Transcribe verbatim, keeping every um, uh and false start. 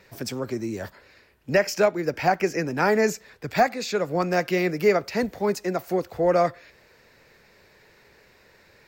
Offensive Rookie of the Year. Next up, we have the Packers and the Niners. The Packers should have won that game. They gave up ten points in the fourth quarter.